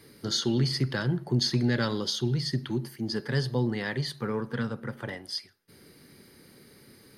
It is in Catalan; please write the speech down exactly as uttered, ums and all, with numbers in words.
Els sol·licitants consignaran la sol·licitud fins a tres balnearis per ordre de preferència.